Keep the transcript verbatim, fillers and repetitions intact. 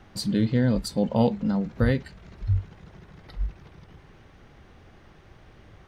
to do here. Let's hold Alt, now we'll brake.